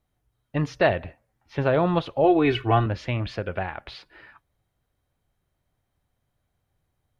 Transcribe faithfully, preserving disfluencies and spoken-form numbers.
Instead, since I almost always run the same set of apps,